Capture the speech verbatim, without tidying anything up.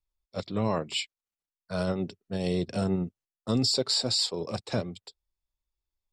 at large and made an unsuccessful attempt.